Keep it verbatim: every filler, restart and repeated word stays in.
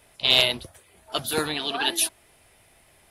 and observing a little bit of